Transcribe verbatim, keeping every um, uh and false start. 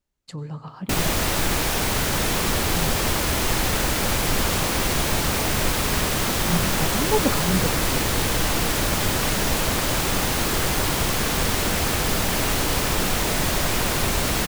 이제 올라가 하리. 한 번도 가본 적 없어.